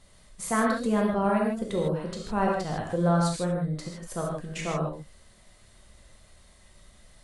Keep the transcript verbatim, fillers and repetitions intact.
The sound of the unbarring of the door had deprived her of the last remnant of her self-control.